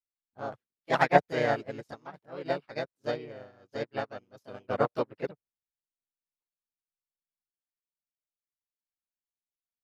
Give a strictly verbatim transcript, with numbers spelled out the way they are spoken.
آه، في حاجات هي ال اللي سمّعت أوي اللي هي الحاجات زي زي بلبن مثلًا، جرّبته قبل كده؟